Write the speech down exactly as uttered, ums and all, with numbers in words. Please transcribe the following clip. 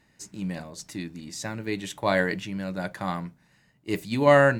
emails to the sound of ages choir at gmail dot com. If you are